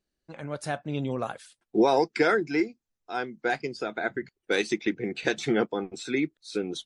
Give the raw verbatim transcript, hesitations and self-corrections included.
and what's happening in your life? Well, currently I'm back in South Africa. Basically been catching up on sleep since